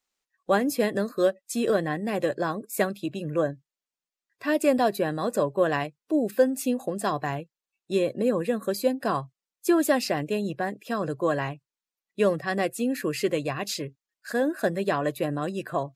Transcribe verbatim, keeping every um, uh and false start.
完全能和饥饿难耐的狼相提并论。他见到卷毛走过来，不分青红皂白，也没有任何宣告，就像闪电一般跳了过来，用他那金属似的牙齿狠狠地咬了卷毛一口，